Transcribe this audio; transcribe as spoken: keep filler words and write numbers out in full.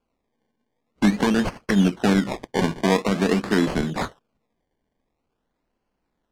We finished in the point of, of the equations.